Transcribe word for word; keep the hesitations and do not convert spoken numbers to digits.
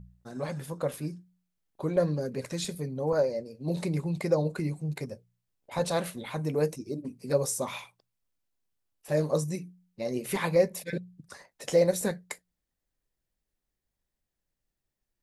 مع الواحد بيفكر فيه، كل ما بيكتشف ان هو يعني ممكن يكون كده وممكن يكون كده. محدش عارف لحد دلوقتي ايه الاجابه الصح. فاهم قصدي؟ يعني في حاجات فعلا تلاقي نفسك.